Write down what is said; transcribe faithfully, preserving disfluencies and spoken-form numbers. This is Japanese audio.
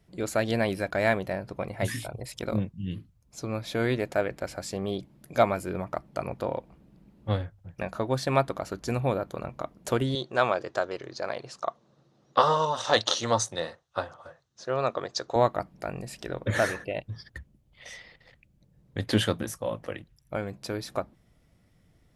良さげな居酒屋みたいなところに入ったんですけうど、んうん。その醤油で食べた刺身がまずうまかったのと、はい。なんか鹿児島とかそっちの方だとなんか鶏生で食べるじゃないですか。ああ、はい、聞きますね。はいはい。それをなんかめっちゃ怖かったんですけど、食べて、確かに。めっちゃ美味しかったですか、やっぱり。あれめっちゃ美味しかった。